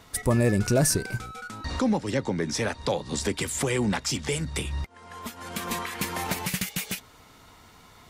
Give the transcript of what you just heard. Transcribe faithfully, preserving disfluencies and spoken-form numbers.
exponer en clase. ¿Cómo voy a convencer a todos de que fue un accidente?